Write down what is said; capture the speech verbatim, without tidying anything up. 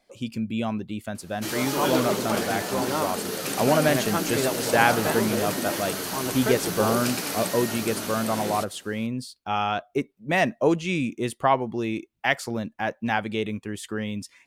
he can be on the defensive end for you. Blowing up on the back is awesome. I want to mention, just Sav is bringing up that like he gets burned. Uh, O G gets burned on a lot of screens. Uh, it man, O G is probably excellent at navigating through screens